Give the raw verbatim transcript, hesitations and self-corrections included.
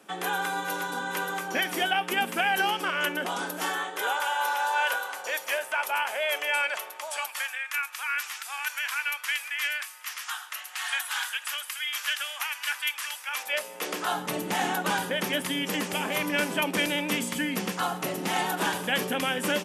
If you love your fellow man, Lord, if you're a Bahamian, jumping in a pan, hold me hand up in the air. This music so sweet, you don't have nothing to compare. Up in heaven. If you see this Bahamian jumping in the street, up in heaven. Then to myself.